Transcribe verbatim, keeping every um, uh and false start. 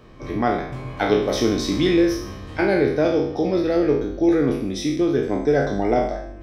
Guatemala. Agrupaciones civiles han alertado cómo es grave lo que ocurre en los municipios de frontera como Jalapa,